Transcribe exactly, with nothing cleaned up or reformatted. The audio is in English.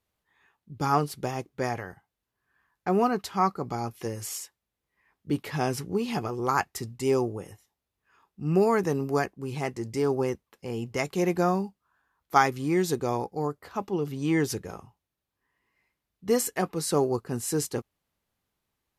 bounce back better. I want to talk about this because we have a lot to deal with. More than what we had to deal with a decade ago, five years ago, or a couple of years ago. This episode will consist of